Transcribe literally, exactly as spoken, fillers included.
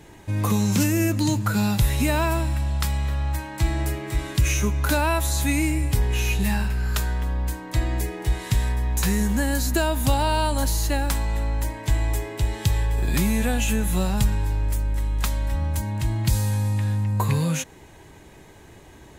Коли блукав я, шукав свій шлях, ти не здавалася, віра жива.